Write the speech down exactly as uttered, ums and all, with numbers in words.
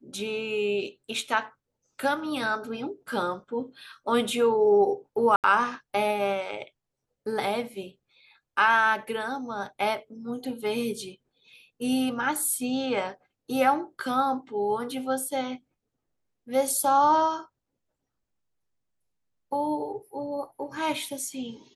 de estar caminhando em um campo onde o, o ar é leve, a grama é muito verde e macia, e é um campo onde você vê só o, o, o resto, assim,